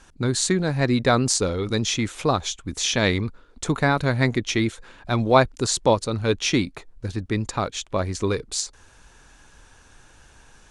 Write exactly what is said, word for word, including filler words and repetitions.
No sooner had he done so than she flushed with shame, took out her handkerchief, and wiped the spot on her cheek that had been touched by his lips.